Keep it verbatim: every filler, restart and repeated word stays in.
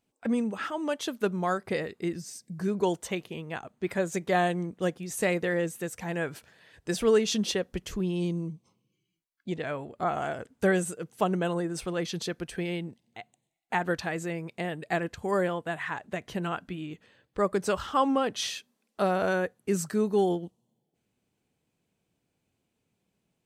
I mean, how much of the market is Google taking up? Because again, like you say, there is this kind of this relationship between, you know, uh, there is fundamentally this relationship between advertising and editorial that ha- that cannot be broken. So how much uh, is Google